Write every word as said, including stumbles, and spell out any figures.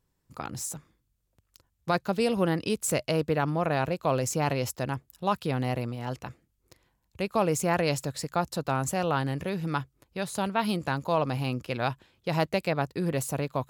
kanssa. Vaikka Vilhunen itse ei pidä Morea rikollisjärjestönä, laki on eri mieltä. Rikollisjärjestöksi katsotaan sellainen ryhmä, jossa on vähintään kolme henkilöä ja he tekevät yhdessä riko-